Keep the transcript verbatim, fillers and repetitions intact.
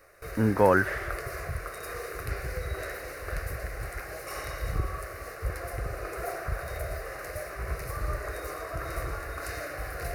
Un Golf.